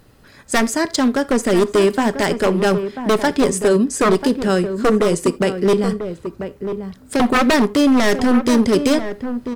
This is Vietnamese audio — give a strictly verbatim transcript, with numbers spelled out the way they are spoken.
Giám sát trong các cơ sở y tế và tại cộng đồng để phát hiện sớm, xử lý kịp thời, không để dịch bệnh lây lan. Phần cuối bản tin là thông tin thời tiết.